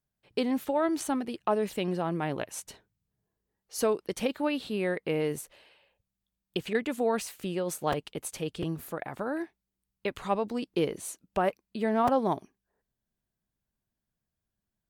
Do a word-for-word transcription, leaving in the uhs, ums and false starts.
it informs some of the other things on my list. So the takeaway here is, if your divorce feels like it's taking forever, it probably is, but you're not alone.